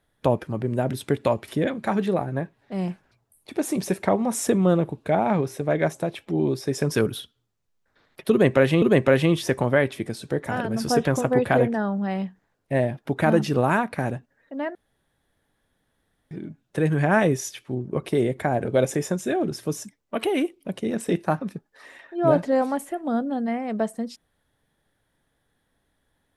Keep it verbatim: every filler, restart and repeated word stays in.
top, uma B M W super top, que é um carro de lá, né? É. Tipo assim, pra você ficar uma semana com o carro, você vai gastar, tipo, seiscentos euros. Que tudo bem, pra gente, tudo bem, pra gente você converte, fica super caro. Ah, mas se você pensar pro cara... não, é. É, pro cara não. de lá, cara... Não é... três mil reais, tipo, ok, é caro. Agora seiscentos euros, se fosse... Ok, ok, aceitável. E outra, né? É uma semana, né? É bastante...